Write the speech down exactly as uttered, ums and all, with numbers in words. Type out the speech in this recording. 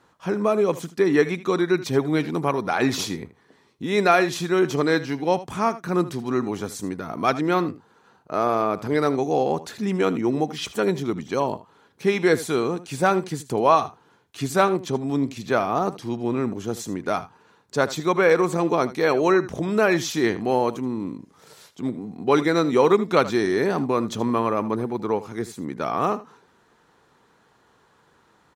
할 말이 없을 때 얘기거리를 제공해주는 바로 날씨. 이 날씨를 전해주고 파악하는 두 분을 모셨습니다. 맞으면 아, 당연한 거고 틀리면 욕먹기 십상인 직업이죠. 케이비에스 기상캐스터와 기상 전문 기자 두 분을 모셨습니다. 자, 직업의 애로사항과 함께 올 봄 날씨 뭐 좀 좀 멀게는 여름까지 한번 전망을 한번 해보도록 하겠습니다.